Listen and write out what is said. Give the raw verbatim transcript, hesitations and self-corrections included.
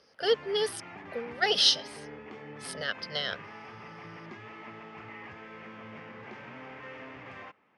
Goodness gracious, snapped Nan.